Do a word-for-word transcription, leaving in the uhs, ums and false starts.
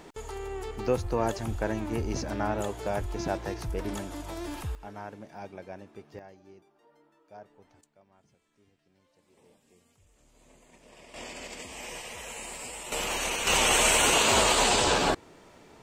दोस्तों आज हम करेंगे इस अनार और कार के साथ एक्सपेरिमेंट। अनार में आग लगाने पे क्या ये कार को धक्का मार सकती है कि नहीं, चलिए देखते हैं।